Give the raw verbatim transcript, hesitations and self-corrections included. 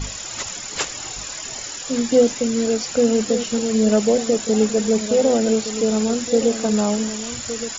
Сбер, ты мне расскажи, почему не работает или заблокирован русский роман телеканал?